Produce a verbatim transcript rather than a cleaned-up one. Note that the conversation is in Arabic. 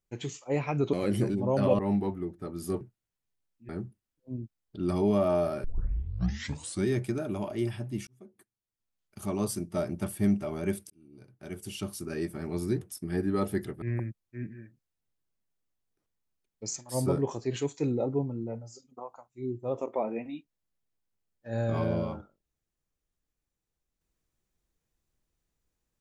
هتشوف اي حد تقول اه ال- له ال- مروان بتاع بابلو. مروان بابلو بتاع بالظبط. فاهم؟ مم. اللي هو شخصية كده، اللي هو أي حد يشوفك خلاص أنت أنت فهمت أو عرفت ال- عرفت الشخص ده إيه. فاهم قصدي؟ ما هي دي بقى الفكرة. فاهم؟ مم. مم. بس مروان بس بابلو خطير. شفت الالبوم اللي نزله اللي هو كان فيه ثلاث اربع اغاني؟ آه آه